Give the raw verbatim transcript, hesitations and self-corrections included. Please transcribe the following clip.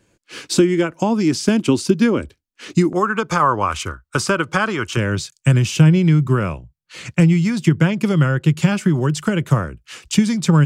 So you got all the essentials to do it. You ordered a power washer, a set of patio chairs, and a shiny new grill. And you used your Bank of America Cash Rewards credit card, choosing to earn